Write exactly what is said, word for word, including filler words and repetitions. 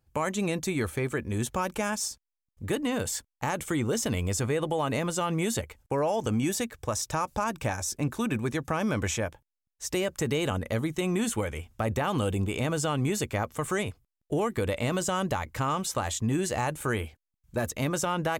Barging into your favorite news podcasts? Good news. Ad-free listening is available on Amazon Music for all the music plus top podcasts included with your Prime membership. Stay up to date on everything newsworthy by downloading the Amazon Music app for free or go to amazon.com slash news ad free. That's amazon.com